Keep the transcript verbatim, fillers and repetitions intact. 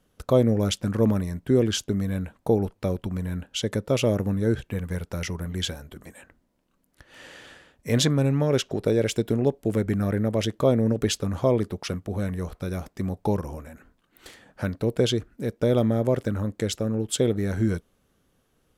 kainuulaisten romanien työllistyminen, kouluttautuminen sekä tasa-arvon ja yhdenvertaisuuden lisääntyminen. Ensimmäinen maaliskuuta järjestetyn loppuvebinaarin avasi Kainuun opiston hallituksen puheenjohtaja Timo Korhonen. Hän totesi, että Elämää varten -hankkeesta on ollut selviä hyötyjä.